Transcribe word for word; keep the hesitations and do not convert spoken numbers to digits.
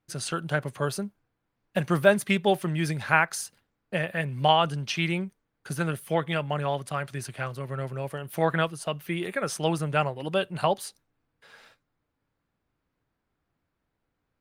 a certain type of person, and prevents people from using hacks and, and mods and cheating, because then they're forking out money all the time for these accounts over and over and over, and forking out the sub fee. It kind of slows them down a little bit and helps.